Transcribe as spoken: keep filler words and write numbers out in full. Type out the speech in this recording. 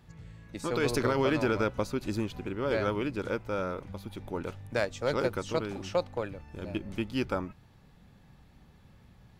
И ну, то есть игровой лидер это, по сути, извини, что перебиваю, да. игровой лидер это, по сути, коллер. Да, человек, человек который... Шот-коллер. Да. Беги там